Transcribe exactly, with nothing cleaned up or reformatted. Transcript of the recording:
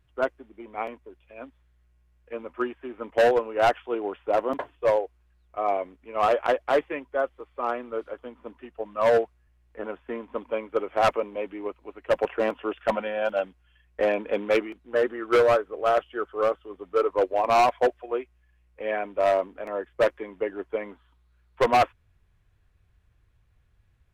expected to be ninth or tenth in the preseason poll, and we actually were seventh. So, um, you know, I, I, I think that's a sign that I think some people know and have seen some things that have happened maybe with, with a couple transfers coming in and, and, and maybe maybe realize that last year for us was a bit of a one-off, hopefully, and um, and are expecting bigger things from us